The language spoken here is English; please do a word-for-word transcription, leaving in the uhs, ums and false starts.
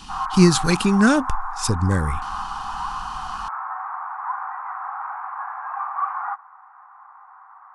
"He is waking up," said Mary.